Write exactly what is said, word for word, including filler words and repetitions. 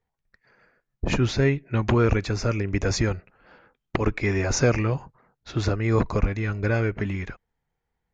Yusei no puede rechazar la invitación, porque de hacerlo, sus amigos correrían grave peligro.